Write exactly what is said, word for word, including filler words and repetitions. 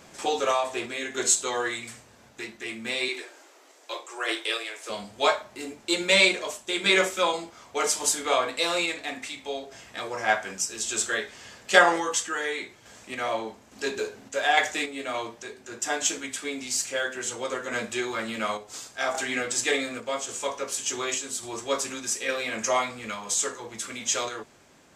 pulled it off. They made a good story. They they made a great alien film. What it, it made a, they made a film what it's supposed to be about, an alien and people and what happens. It's just great. Camera works great. You know, the the, the acting. You know, the the tension between these characters and what they're gonna do, and you know, after you know just getting in a bunch of fucked up situations with what to do this alien and drawing you know a circle between each other.